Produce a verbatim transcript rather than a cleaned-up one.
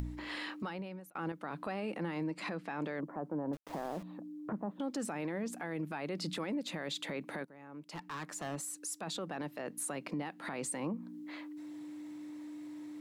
My name is Anna Brockway, and I am the co-founder and president of Cherish. Professional designers are invited to join the Cherish Trade Program to access special benefits like net pricing,